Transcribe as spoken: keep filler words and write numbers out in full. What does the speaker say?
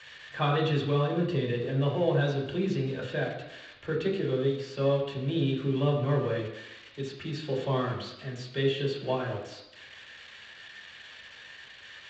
Cottage is well imitated, and the whole has a pleasing effect, particularly so to me who love Norway, its peaceful farms and spacious wilds.